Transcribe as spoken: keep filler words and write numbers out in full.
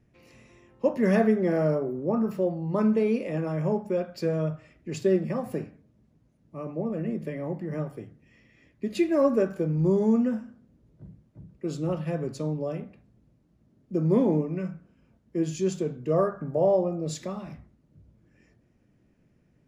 Hope you're having a wonderful Monday, and I hope that uh, you're staying healthy. Uh, more than anything, I hope you're healthy. Did you know that the moon does not have its own light? The moon is just a dark ball in the sky.